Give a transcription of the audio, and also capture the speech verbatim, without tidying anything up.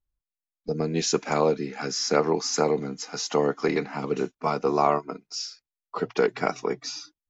The municipality has several settlements historically inhabited by the Lauermans, crypto-Catholics.